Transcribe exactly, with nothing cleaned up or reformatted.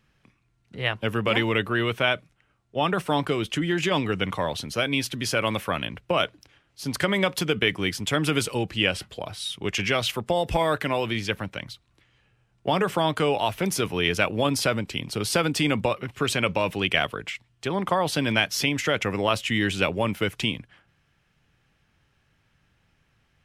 Yeah. Everybody yeah. would agree with that. Wander Franco is two years younger than Carlson, so that needs to be said on the front end. But since coming up to the big leagues, in terms of his O P S plus, which adjusts for ballpark and all of these different things, Wander Franco offensively is at one seventeen, so seventeen percent above league average. Dylan Carlson in that same stretch over the last two years is at one fifteen.